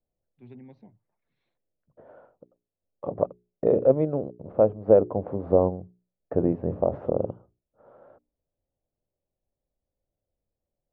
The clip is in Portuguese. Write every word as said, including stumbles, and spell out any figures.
dos de animação. Opa, é- a mim não faz-me zero confusão que a Disney faça.